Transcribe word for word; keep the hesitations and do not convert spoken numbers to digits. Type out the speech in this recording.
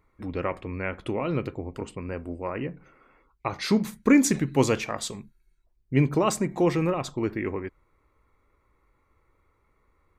буде раптом не актуальна, такого просто не буває. А чуб, в принципі, поза часом. Він класний кожен раз, коли ти його від...